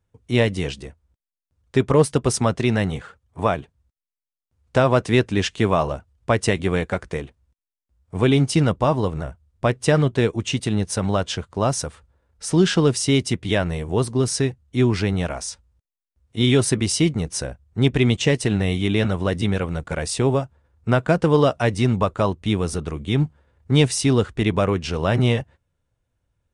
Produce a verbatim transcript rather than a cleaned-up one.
и одежде. Ты просто посмотри на них, Валь. Та в ответ лишь кивала, потягивая коктейль. Валентина Павловна, подтянутая учительница младших классов, слышала все эти пьяные возгласы и уже не раз. Ее собеседница, непримечательная Елена Владимировна Карасева, накатывала один бокал пива за другим, не в силах перебороть желание